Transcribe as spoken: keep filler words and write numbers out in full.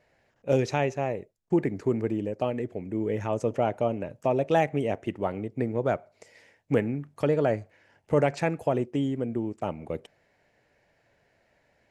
เออใช่ๆพูดถึงทุนพอดีเลยตอนไอ้ผมดูไอ้ House of Dragon น่ะตอนแรกๆมีแอบผิดหวังนิดนึงเพราะแบบเหมือนเขาเรียกอะไร Production Quality มันดูต่ำกว่า